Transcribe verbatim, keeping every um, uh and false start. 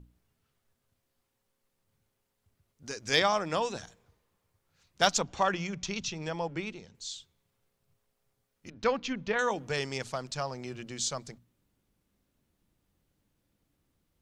They ought to know that. That's a part of you teaching them obedience. Don't you dare obey me if I'm telling you to do something.